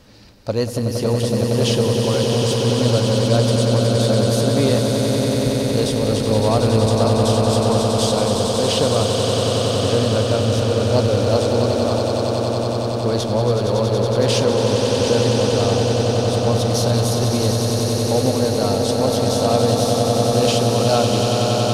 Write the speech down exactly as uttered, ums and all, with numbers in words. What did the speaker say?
Predsjednici opštine Preševo koje su primila delegaciju Sportskog saveza Srbije, gdje smo razgovarali o statusu Sportskog saveza Preševa. Želim da kažem sa vrlo radovim razgovorima koje smo obavili ovdje u Preševu. Želimo da Sportski savez Srbije pomogne da Sportski savez Preševo radi